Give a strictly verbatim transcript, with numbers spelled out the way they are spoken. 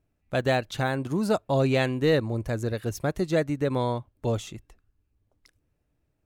و در چند روز آینده منتظر قسمت جدید ما باشید.